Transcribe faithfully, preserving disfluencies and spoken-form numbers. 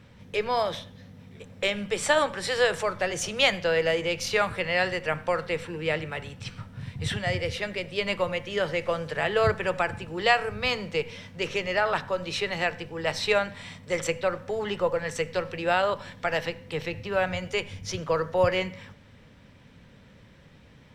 hemos empezado un proceso de fortalecimiento de la Dirección General de Transporte Fluvial y Marítimo. Es una dirección que tiene cometidos de contralor, pero particularmente de generar las condiciones de articulación del sector público con el sector privado para que efectivamente se incorporen